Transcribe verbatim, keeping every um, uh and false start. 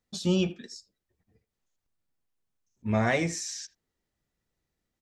simples, mas